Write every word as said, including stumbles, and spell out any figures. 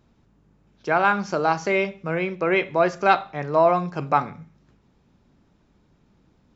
Jalan Selaseh, Marine Parade Boys Club and Lorong Kembang